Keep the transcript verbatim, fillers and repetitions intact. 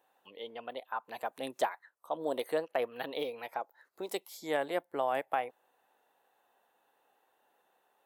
ผมเองยังไม่ได้อัพนะครับเนื่องจากข้อมูลในเครื่องเต็มนั่นเองนะครับเพิ่งจะเคลียร์เรียบร้อยไป